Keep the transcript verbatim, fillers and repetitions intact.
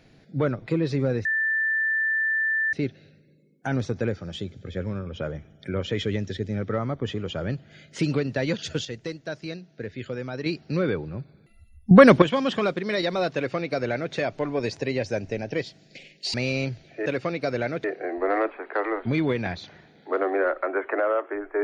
Bueno, ¿qué les iba a decir? A nuestro teléfono, sí, por si alguno no lo sabe. Los seis oyentes que tiene el programa, pues sí lo saben. cincuenta y ocho setenta cien, prefijo de Madrid, nueve uno. Bueno, pues vamos con la primera llamada telefónica de la noche a polvo de estrellas de Antena tres. Sí. Telefónica de la noche. Sí. Eh, buenas noches, Carlos. Muy buenas. Bueno, mira, antes que nada, pedirte